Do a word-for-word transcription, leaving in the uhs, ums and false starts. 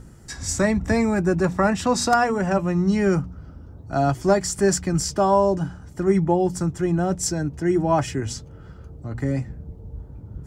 Same thing with the differential side. We have a new uh, flex disc installed, three bolts and three nuts and three washers. Okay.